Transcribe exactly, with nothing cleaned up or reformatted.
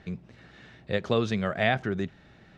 at closing or after the